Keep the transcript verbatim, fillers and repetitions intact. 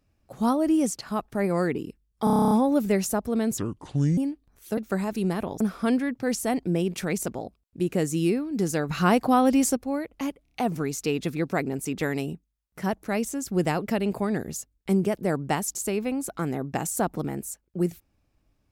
Quality is top priority. All of their supplements are clean, third for heavy metals, one hundred percent made traceable. Because you deserve high-quality support at every stage of your pregnancy journey. Cut prices without cutting corners and get their best savings on their best supplements with